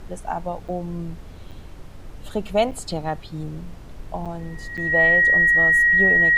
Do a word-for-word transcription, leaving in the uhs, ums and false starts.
es aber um Frequenztherapien und die Welt unseres Bioenergie